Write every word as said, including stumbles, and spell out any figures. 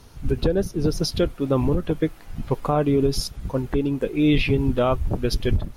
The genus is a sister to the monotypic "Rhocardiolis", containing the Asian dark-breasted